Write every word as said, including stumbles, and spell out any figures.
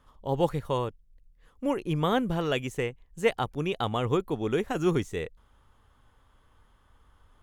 অৱশেষত! মোৰ ইমান ভাল লাগিছে যে আপুনি আমাৰ হৈ ক'বলৈ সাজু হৈছে